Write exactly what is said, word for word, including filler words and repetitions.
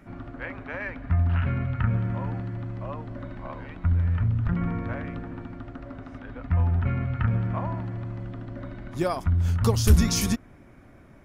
Bang, bang. Oh, oh, oh. Bang, bang. C'est le oh, oh. Yo, quand je te dis que je suis